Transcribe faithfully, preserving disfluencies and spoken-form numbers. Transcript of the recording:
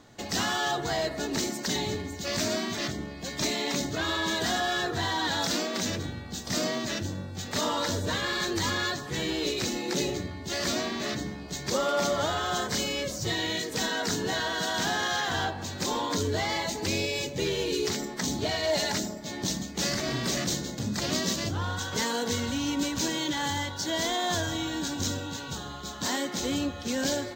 away from these chains. Can't run around, 'cause I'm not free. Oh, these chains of love won't let me be, yeah. Now believe me when I tell you, I think you're